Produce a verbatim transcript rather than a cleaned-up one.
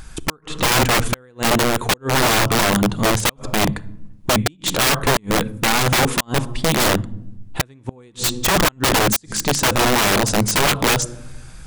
spurt down to a ferry landing a quarter of a mile beyond on the south bank. We beached our canoe at five oh five p m, having voyaged two hundred sixty-seven miles and somewhat less